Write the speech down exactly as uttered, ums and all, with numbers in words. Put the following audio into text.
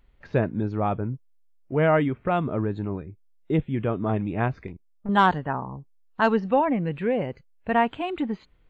sent Miss Robin. "Where are you from originally, if you don't mind me asking?" "Not at all. I was born in Madrid, but I came to the